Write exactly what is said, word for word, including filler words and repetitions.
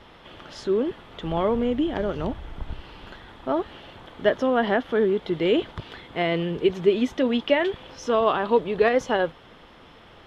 soon, tomorrow maybe, I don't know. Well, that's all I have for you today, and it's the Easter weekend, so I hope you guys have